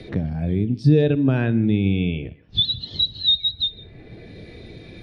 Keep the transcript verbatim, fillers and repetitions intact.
Karin Germani.